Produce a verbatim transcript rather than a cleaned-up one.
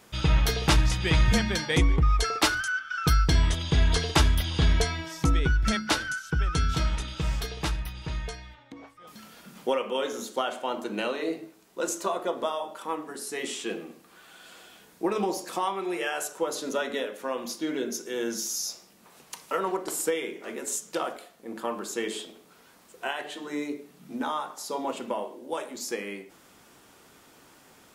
It's Big Pimpin', baby. It's Big Pimpin', spinach. What up, boys? This is Flash Fontanelli. Let's talk about conversation. One of the most commonly asked questions I get from students is, I don't know what to say. I get stuck in conversation. It's actually not so much about what you say,